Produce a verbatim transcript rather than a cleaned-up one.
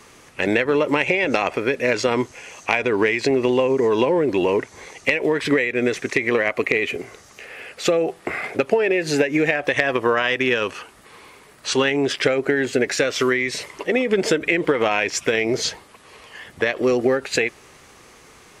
I never let my hand off of it as I'm either raising the load or lowering the load, and it works great in this particular application. So the point is, is that you have to have a variety of slings, chokers, and accessories, and even some improvised things that will work safe.